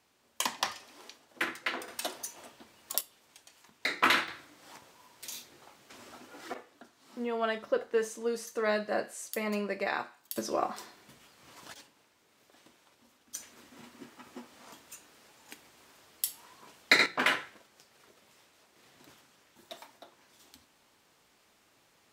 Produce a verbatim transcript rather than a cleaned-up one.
And you'll want to clip this loose thread that's spanning the gap as well.